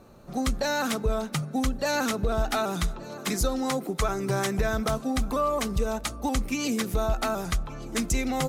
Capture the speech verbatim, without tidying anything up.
Kudabwa, kudabwa, ah. Kizomwa kupanga ndamba kugonja, kukiva, ah. Ntimo